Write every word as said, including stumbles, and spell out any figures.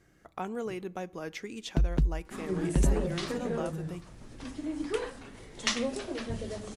unrelated by blood, treat each other like family as they yearn for the love that they